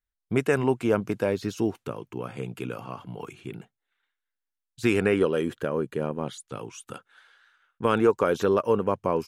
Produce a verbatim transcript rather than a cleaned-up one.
Miten lukijan pitäisi suhtautua henkilöhahmoihin? Siihen ei ole yhtä oikeaa vastausta, vaan jokaisella on vapaus